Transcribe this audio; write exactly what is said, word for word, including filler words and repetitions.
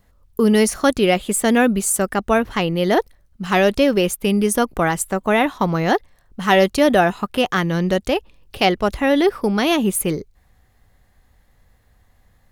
ঊনৈছ শ তিৰাশী চনৰ বিশ্বকাপৰ ফাইনেলত ভাৰতে ৱেষ্ট ইণ্ডিজক পৰাস্ত কৰাৰ সময়ত ভাৰতীয় দৰ্শকে আনন্দতে খেলপথাৰলৈ সোমাই আহিছিল।